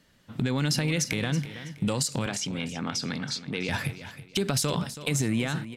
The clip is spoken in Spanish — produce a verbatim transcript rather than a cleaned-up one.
de Buenos Aires, que eran dos horas y media más o menos de viaje. ¿Qué pasó ese día